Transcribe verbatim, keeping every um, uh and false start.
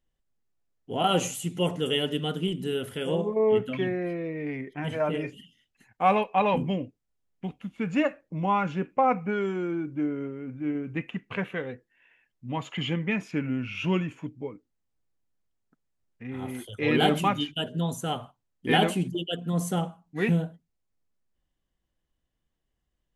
Ouais, je supporte le Real de Madrid, euh, frérot. Et Ok, donc, un réaliste. Alors, alors bon, pour tout te dire, moi, j'ai pas de, de- de- d'équipe préférée. Moi, ce que j'aime bien, c'est le joli football. ah, Et, frérot, et là, le tu dis match, maintenant ça. et Là, le, tu dis maintenant ça. oui,